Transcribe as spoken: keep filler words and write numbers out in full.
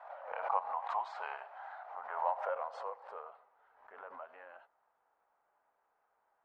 Et comme nous tous, nous devons faire en sorte que les Maliens